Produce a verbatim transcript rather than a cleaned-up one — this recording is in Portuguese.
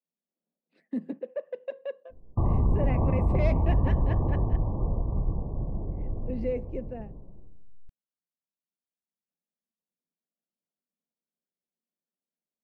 Será que vai ser? Do jeito que tá.